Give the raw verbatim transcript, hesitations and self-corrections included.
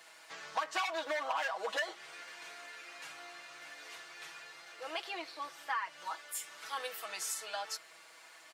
My child is no liar, okay? You're making me so sad. What? Coming from a slut.